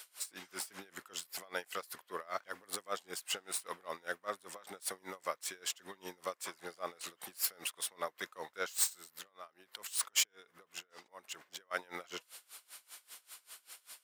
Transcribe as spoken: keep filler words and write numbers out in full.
intensywnie wykorzystywana infrastruktura, jak bardzo ważny jest przemysł obronny, jak bardzo ważne są innowacje, szczególnie innowacje związane z lotnictwem, z kosmonautyką, też z, z dronami. To wszystko się dobrze łączy działaniem na rzecz